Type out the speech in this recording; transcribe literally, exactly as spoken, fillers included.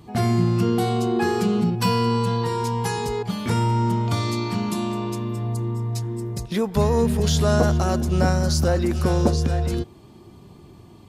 Любовь ушла от нас далеко.